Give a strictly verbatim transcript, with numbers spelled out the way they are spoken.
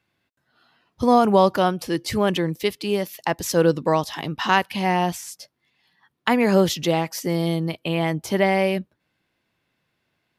Hello and welcome to the two hundred fiftieth episode of the Brawl Time Podcast. I'm your host, Jackson, and today